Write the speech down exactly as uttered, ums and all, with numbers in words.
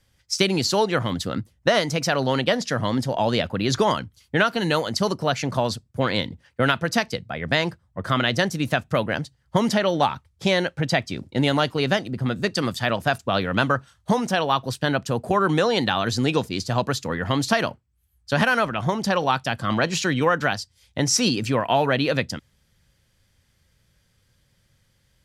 stating you sold your home to him, then takes out a loan against your home until all the equity is gone. You're not going to know until the collection calls pour in. You're not protected by your bank or common identity theft programs. Home Title Lock can protect you. In the unlikely event you become a victim of title theft while you're a member, Home Title Lock will spend up to a quarter million dollars in legal fees to help restore your home's title. So head on over to home title lock dot com, register your address, and see if you are already a victim.